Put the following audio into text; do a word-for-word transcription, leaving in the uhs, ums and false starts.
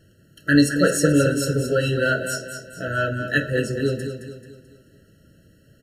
and it's quite similar to the way that um, epes are wielded.